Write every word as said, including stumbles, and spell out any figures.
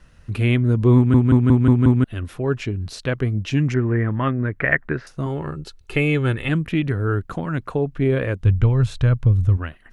came the boom, boom, boom, boom, boom, boom, and Fortune, stepping gingerly among the cactus thorns, came and emptied her cornucopia at the doorstep of the ranch.